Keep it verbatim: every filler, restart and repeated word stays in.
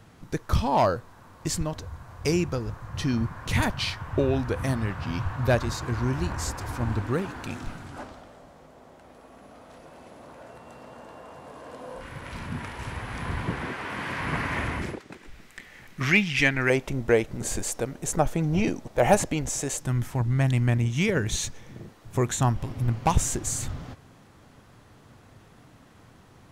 the car is not able to catch all the energy that is released from the braking. Regenerating braking system is nothing new. There has been system for many many years, for example in buses.